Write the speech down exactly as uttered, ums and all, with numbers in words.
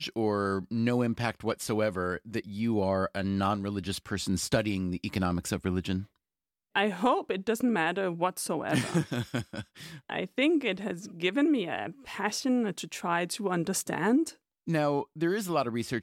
or no impact whatsoever that you are a non-religious person studying the economics of religion? I hope it doesn't matter whatsoever. I think it has given me a passion to try to understand. Now, there is a lot of research